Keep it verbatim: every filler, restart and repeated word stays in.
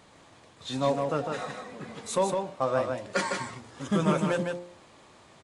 жиналыпты сол ағайын үлкен рахмет.